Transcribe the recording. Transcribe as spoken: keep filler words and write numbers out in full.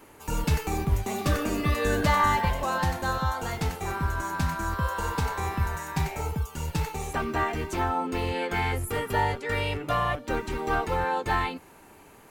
Somebody tell me this is a dream, but don't you a world I